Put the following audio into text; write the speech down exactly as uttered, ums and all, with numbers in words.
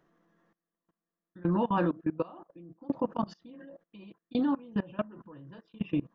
Le moral au plus bas, une contre-offensive est inenvisageable pour les assiégés.